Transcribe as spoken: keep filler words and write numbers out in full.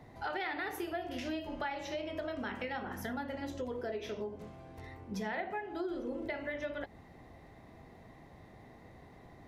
હવે આના સિવાય બીજો એક ઉપાય છે કે તમે માટીના વાસણમાં તેને સ્ટોર કરી શકો. જ્યારે પણ દૂધ રૂમ ટેમ્પરેચર પર